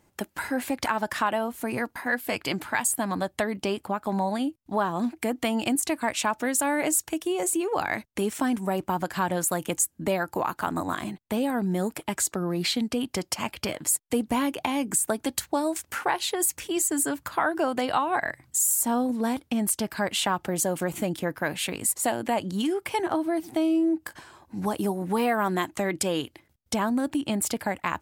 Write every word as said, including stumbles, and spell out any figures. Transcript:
The perfect avocado for your perfect impress them on the third date guacamole? Well, good thing Instacart shoppers are as picky as you are. They find ripe avocados like it's their guac on the line. They are milk expiration date detectives. They bag eggs like the twelve precious pieces of cargo they are. So let Instacart shoppers overthink your groceries so that you can overthink what you'll wear on that third date. Download the Instacart app